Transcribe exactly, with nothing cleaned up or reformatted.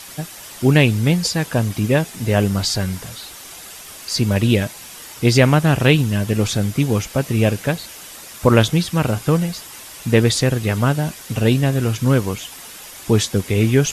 una inmensa cantidad de almas santas. Si María es llamada reina de los antiguos patriarcas, por las mismas razones debe ser llamada reina de los nuevos, puesto que ellos